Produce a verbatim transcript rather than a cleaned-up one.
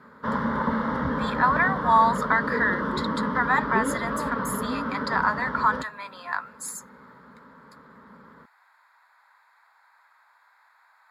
The outer walls are curved to prevent residents from seeing into other condominiums.